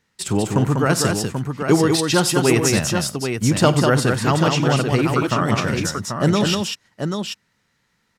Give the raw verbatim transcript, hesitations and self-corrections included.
Tool from Progressive. From Progressive. It works, it works just, just the way it sounds. Just the way it you tell Progressive how much you want to pay for car insurance, and they'll and they'll